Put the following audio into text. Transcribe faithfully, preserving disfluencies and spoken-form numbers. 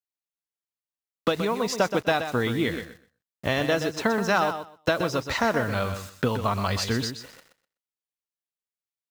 But he only stuck with that for a year. And as it turns out, that was a pattern of Bill von Meisters.